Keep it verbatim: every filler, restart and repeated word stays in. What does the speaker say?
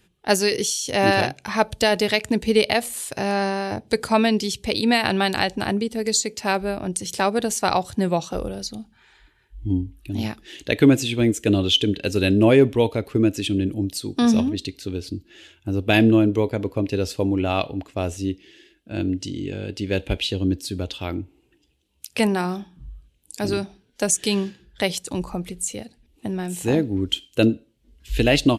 Also ich äh, okay. habe da direkt eine P D F äh, bekommen, die ich per E-Mail an meinen alten Anbieter geschickt habe. Und ich glaube, das war auch eine Woche oder so. Hm, genau. Ja. Da kümmert sich übrigens, genau, das stimmt. Also der neue Broker kümmert sich um den Umzug. Mhm. Ist auch wichtig zu wissen. Also beim neuen Broker bekommt ihr das Formular, um quasi ähm, die, äh, die Wertpapiere mit zu übertragen. Genau. Also ja. das ging recht unkompliziert in meinem Fall. Sehr gut. Dann vielleicht noch